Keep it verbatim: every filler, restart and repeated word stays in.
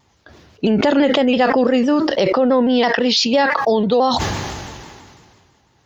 Interneten irakurri dut ekonomia krisiak hondoa jo duela.